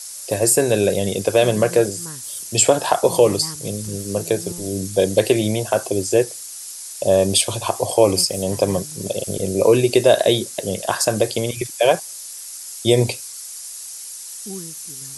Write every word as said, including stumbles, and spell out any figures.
تحس إن ال يعني أنت فاهم إمم، المركز ماشي، مش واخد حقّه خالص، يعني unalarmed المركز إمم. الب الباك اليمين حتى بالذات آآ مش واخد حقّه خالص، يعني أنت م م exactly. يعني ال قُل لي كده أي يعني أحسن باك يمين ييجي في دماغك؟ يمكن. قُل كده.